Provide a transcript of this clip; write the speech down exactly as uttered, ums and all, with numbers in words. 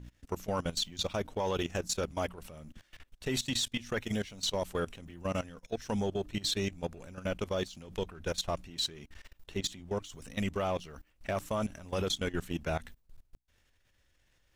performance, use a high-quality headset microphone. Tasty speech recognition software can be run on your ultra-mobile P C, mobile internet device, notebook, or desktop P C. Tasty works with any browser. Have fun and let us know your feedback.